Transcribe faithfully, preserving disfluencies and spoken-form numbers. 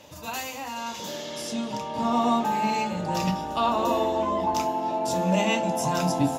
To call me like, oh, too many times before.